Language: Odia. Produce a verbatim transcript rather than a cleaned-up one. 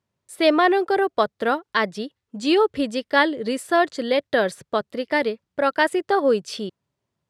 ସେମାନଙ୍କର ପତ୍ର ଆଜି ଜିଓଫିଜିକାଲ୍ ରିସର୍ଚ୍ଚ ଲେଟର୍ସ ପତ୍ରିକାରେ ପ୍ରକାଶିତ ହୋଇଛି ।